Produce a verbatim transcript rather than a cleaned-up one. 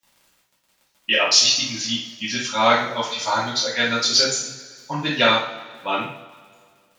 Beabsichtigen Sie, diese Fragen auf die Verhandlungsagenda zu setzen, und wenn ja, wann?